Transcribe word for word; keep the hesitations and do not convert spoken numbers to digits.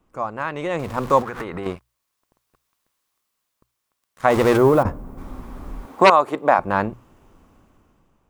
ก่อนหน้านี้ก็ยังเห็นทำตัวปกติดีใครจะไปรู้ล่ะพวกเราคิดแบบนั้น